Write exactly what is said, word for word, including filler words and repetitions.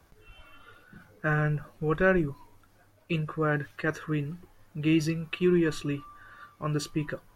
“And what are you?” inquired Catherine, gazing curiously on the speaker.